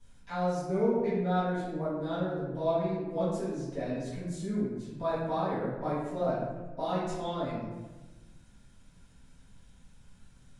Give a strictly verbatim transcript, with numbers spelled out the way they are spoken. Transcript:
As though it matters in what manner the body, once it is dead, is consumed by fire, by flood, by time.